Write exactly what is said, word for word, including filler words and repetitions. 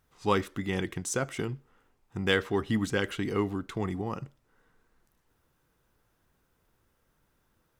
life began at conception, and therefore he was actually over twenty-one.